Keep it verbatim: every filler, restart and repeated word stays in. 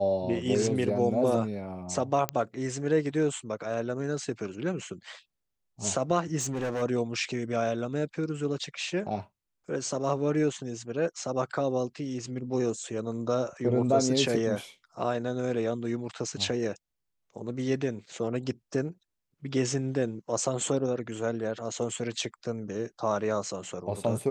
Bir Aa, boyoz İzmir yenmez bomba. mi ya? Sabah bak İzmir'e gidiyorsun. Bak ayarlamayı nasıl yapıyoruz biliyor musun? Hah, Sabah İzmir'e varıyormuş gibi bir ayarlama yapıyoruz yola çıkışı. hah. Böyle sabah varıyorsun İzmir'e. Sabah kahvaltıyı İzmir boyozu. Yanında Fırından yumurtası yeni çayı. çıkmış. Aynen öyle. Yanında yumurtası Hah, çayı. Onu bir yedin. Sonra gittin. Bir gezindin. Asansör var güzel yer. Asansöre çıktın bir. Tarihi asansör burada. asansör